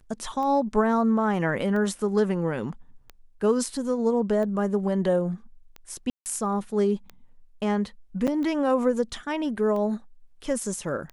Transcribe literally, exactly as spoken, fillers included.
A tall brown miner enters the living room, goes to the little bed by the window, speaks softly, and, bending over the tiny girl, kisses her.